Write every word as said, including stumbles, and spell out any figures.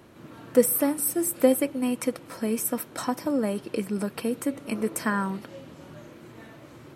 The census-designated place of Potter Lake is located in the town.